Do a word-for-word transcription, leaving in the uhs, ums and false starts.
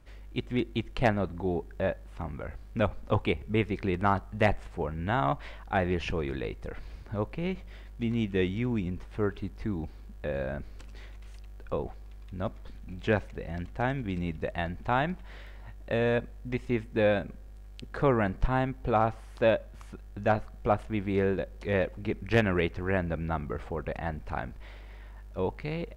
it will it cannot go uh, somewhere. No, okay, basically not. That's for now. I will show you later. Okay, we need a uint thirty-two. Uh, oh, nope, just the end time. We need the end time. Uh, this is the current time plus uh, that plus we will uh, get generate a random number for the end time. Okay,